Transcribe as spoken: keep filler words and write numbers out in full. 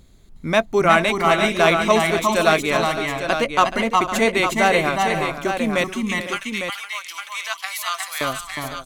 ਮੈਂ ਪੁਰਾਣੇ ਖਾਲੀ ਲਾਈਟਹਾਊਸ ਵਿੱਚ ਚਲਾ ਗਿਆ ਅਤੇ ਆਪਣੇ ਪਿੱਛੇ ਦੇਖਦਾ ਰਿਹਾ ਕਿਉਂਕਿ ਮੈਨੂੰ ਮੇਰੀ ਮੌਜੂਦਗੀ ਦਾ ਅਹਿਸਾਸ ਹੋਇਆ।